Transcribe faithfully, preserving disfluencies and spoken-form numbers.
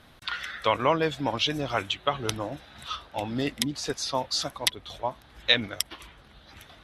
Dans l'enlèvement général du Parlement, en mai mille sept cent cinquante-trois, M.